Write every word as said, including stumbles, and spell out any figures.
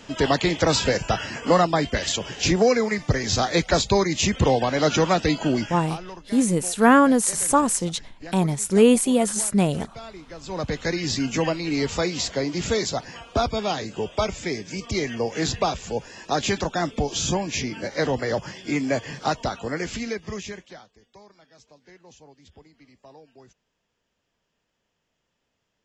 ma che in trasferta non ha mai perso. Ci vuole un'impresa e Castori ci prova nella giornata in cui he's as round as a sausage and as lazy as a snail. Gazzola, Peccarisi, Giovannini e Faisca in difesa, Papavaico, Parfait, Vitiello e Sbaffo al centrocampo, Soncin e Romeo in attacco. Nelle file blu cerchiate torna Castaldello, sono disponibili Palombo e